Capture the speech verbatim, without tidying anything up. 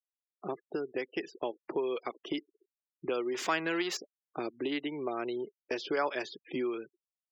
After decades of poor upkeep, the refineries are bleeding money as well as fuel.